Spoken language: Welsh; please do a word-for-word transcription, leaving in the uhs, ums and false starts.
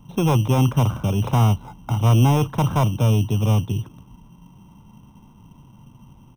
swyddogion carchar i lladd a rhannau'r carchardai difrodi.